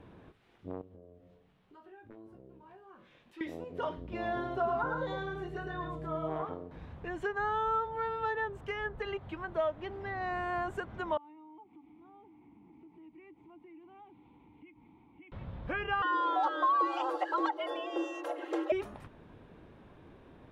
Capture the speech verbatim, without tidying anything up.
Da får jeg blåse på meg da. Tusen takk! Da synes jeg det var skal. Så da må jeg bare ønske til lykke med dagen med syttende mai. Hva sier du da? Hipp, hipp. Hurra! Hipp!